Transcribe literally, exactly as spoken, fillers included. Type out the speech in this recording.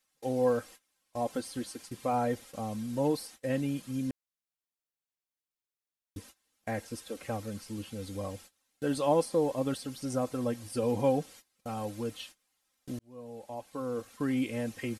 or Office three sixty-five. Um, most any email access to a calendaring solution as well. There's also other services out there like Zoho, uh, which will offer free and paid